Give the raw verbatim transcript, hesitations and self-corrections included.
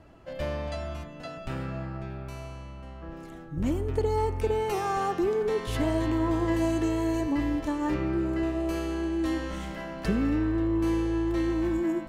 Mentre creavi il cielo e le montagne, tu